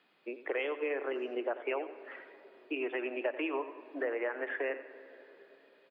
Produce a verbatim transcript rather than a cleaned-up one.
Y creo que reivindicación y reivindicativo deberían de ser